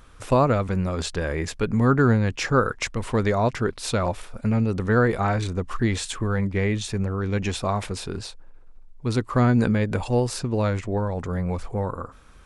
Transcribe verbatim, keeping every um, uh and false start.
thought of in those days, but murder in a church before the altar itself and under the very eyes of the priests who were engaged in their religious offices was a crime that made the whole civilized world ring with horror.